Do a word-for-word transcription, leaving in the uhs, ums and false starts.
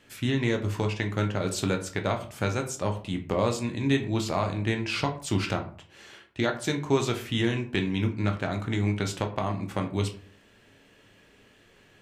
viel näher bevorstehen könnte als zuletzt gedacht, versetzt auch die Börsen in den U S A in den Schockzustand. Die Aktienkurse fielen binnen Minuten nach der Ankündigung des Top-Beamten von U S